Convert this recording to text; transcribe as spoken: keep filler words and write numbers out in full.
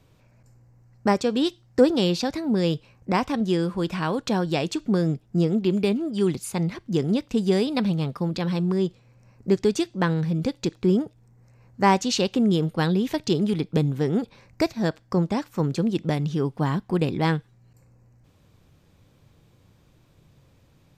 Bà cho biết tối ngày sáu tháng mười đã tham dự hội thảo trao giải chúc mừng những điểm đến du lịch xanh hấp dẫn nhất thế giới năm hai không hai không, được tổ chức bằng hình thức trực tuyến, và chia sẻ kinh nghiệm quản lý phát triển du lịch bền vững, kết hợp công tác phòng chống dịch bệnh hiệu quả của Đài Loan.